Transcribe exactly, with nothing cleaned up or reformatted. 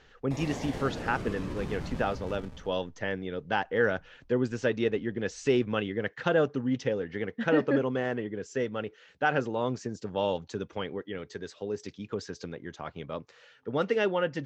when D two C first happened in like, you know, two thousand eleven, twelve, ten, you know, that era, there was this idea that you're going to save money. You're going to cut out the retailers. You're going to cut out the middleman and you're going to save money. That has long since evolved to the point where, you know, to this holistic ecosystem that you're talking about. The one thing I wanted to